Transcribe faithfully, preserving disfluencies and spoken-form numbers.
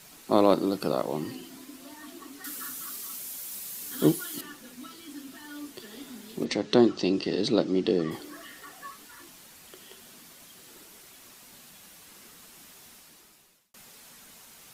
I like the look of that one. Oop. Which I don't think it is let me do.